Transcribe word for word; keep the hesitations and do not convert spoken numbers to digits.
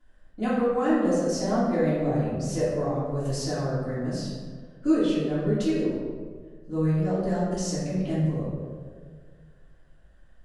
Number one doesn't sound very inviting, said Rob with a sour grimace. Who is your number two? Lloyd held out the second envelope.